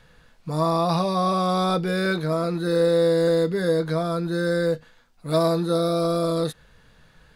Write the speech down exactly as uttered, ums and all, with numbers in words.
Maha Bekhanze Bekhanze Ranza